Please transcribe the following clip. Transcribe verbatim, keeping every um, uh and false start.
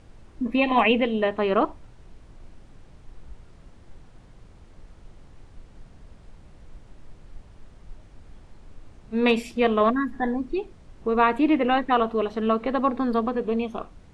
وفيها مواعيد الطيارات. ماشي، يلا وانا هستناكي. وابعتيلي دلوقتي على طول عشان لو كده برضو نظبط الدنيا سوا.